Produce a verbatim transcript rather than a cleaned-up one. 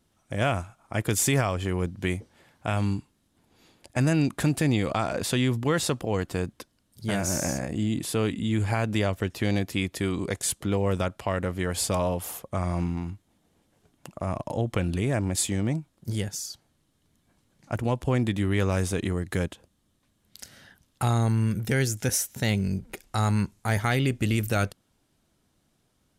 Yeah, I could see how she would be. Um, and then continue. Uh, so you were supported. Yes. Uh, you, so you had the opportunity to explore that part of yourself um, uh, openly, I'm assuming. Yes. At what point did you realize that you were good? Um, there's this thing. Um, I highly believe that